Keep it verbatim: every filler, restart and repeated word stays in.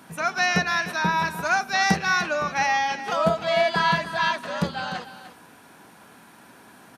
Sauvez l'Alsace, sauvez la Lorraine, sauvez l'Alsace, sauvez